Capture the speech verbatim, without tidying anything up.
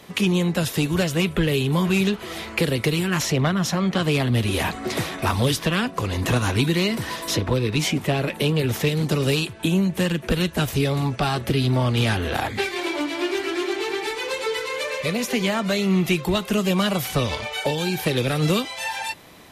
quinientas figuras de Playmobil que recrea la Semana Santa de Almería. La muestra, con entrada libre, se puede visitar en el Centro de Interpretación Patrimonial. En este ya veinticuatro de marzo, hoy celebrando